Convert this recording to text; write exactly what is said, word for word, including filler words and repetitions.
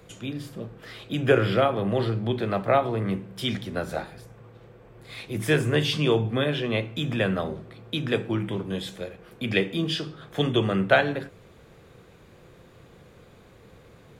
суспільства і держави можуть бути направлені тільки на захист. І це значні обмеження і для науки, і для культурної сфери, і для інших фундаментальних